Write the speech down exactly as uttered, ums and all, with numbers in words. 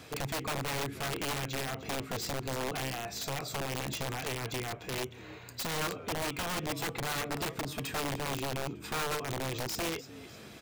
if you've got to go for E I G R P for a single A S, so that's all I mentioned about E I G R P. So in the guide we talk about the difference between version four and version six.